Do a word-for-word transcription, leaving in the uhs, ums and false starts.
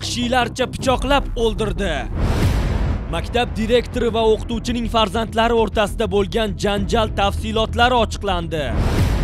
vahshiylarcha pichoqlab o'ldirdi. Maktab direktori va o'qituvchining farzandlari o'rtasida bo'lgan janjal tafsilotlari ochiqlandi.